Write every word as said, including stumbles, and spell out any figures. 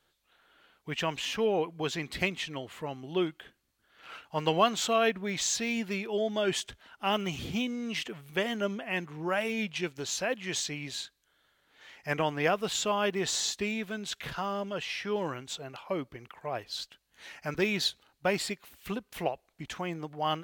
which I'm sure was intentional from Luke. On the one side, we see the almost unhinged venom and rage of the Sadducees, and on the other side is Stephen's calm assurance and hope in Christ. And these basic flip-flop between the one